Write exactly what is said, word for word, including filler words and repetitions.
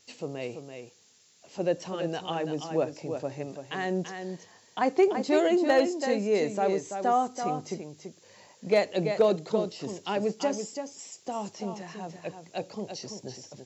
for me, for, me, for the time, for the that, time I that I was working, working for him. For him. And, and I think I during, think during those, those two years, years I was starting, I was starting to, to get a get God, God conscious. I was just, I was just starting, starting to have, to have a, a consciousness, a consciousness of